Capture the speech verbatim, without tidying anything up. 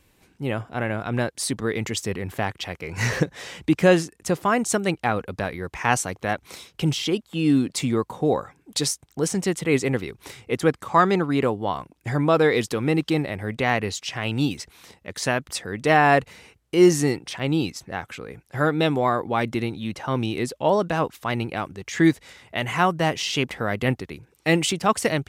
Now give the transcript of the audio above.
you know, I don't know, I'm not super interested in fact-checking. Because to find something out about your past like that can shake you to your core. Just listen to today's interview. It's with Carmen Rita Wong. Her mother is Dominican and her dad is Chinese. Except her dad isn't Chinese, actually. Her memoir, Why Didn't You Tell Me, is all about finding out the truth and how that shaped her identity. And she talks to N